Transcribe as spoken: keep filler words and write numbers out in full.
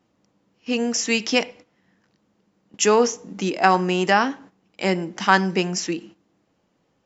Heng Swee Keat Jose D'Almeida and Tan Beng Swee